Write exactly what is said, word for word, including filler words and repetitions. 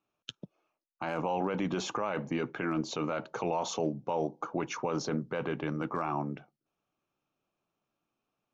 I have already described the appearance of that colossal bulk which was embedded in the ground.